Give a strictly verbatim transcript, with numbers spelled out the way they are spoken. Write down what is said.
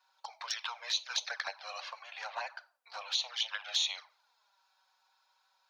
Compositor més destacat de la família Bach de la seva generació.